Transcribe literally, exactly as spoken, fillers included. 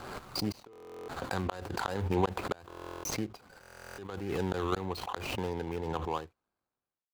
he stood, and by the time he went to the back seat, everybody in the room was questioning the meaning of life.